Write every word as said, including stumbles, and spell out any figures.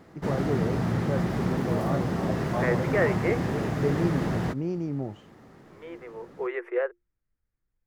¿Genética de qué? De mínimos, mínimos. Mínimo. Oye, fíjate.